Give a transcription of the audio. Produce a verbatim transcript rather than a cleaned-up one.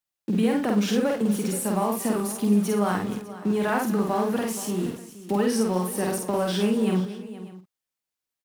Бентам живо интересовался русскими делами, не раз бывал в России, пользовался расположением